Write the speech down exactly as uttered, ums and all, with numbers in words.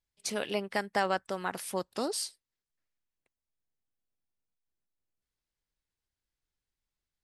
hecho, le encantaba tomar fotos.